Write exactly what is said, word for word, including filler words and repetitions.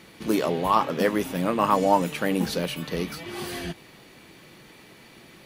a lot of everything. I don't know how long a training session takes.